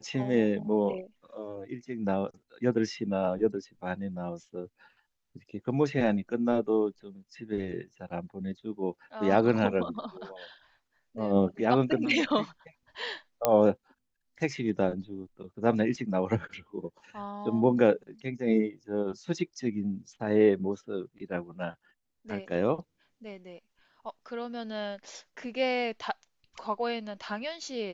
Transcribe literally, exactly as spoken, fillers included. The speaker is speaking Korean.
아침에 어, 뭐 네. 어, 일찍 나 여덟 시나 여덟 시 반에 나와서 이렇게 근무 시간이 끝나도 좀 집에 잘 안 보내주고 또 아, 야근하라고 네, 어 완전 야근 빡센데요. 끝나면 택, 택, 어, 택시비도 안 주고 또 그 다음날 일찍 나오라 그러고 좀 아, 뭔가 굉장히 저 수직적인 사회의 모습이라고나 네, 할까요? 네, 네. 어, 그러면은 그게 다, 과거에는 당연시